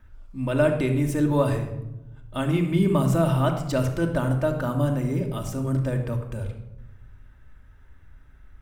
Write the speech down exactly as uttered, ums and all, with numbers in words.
मला tennis elbow आहे आणि मी माझा हात जास्त ताणता कामा नये असं म्हणतायत डॉक्टर.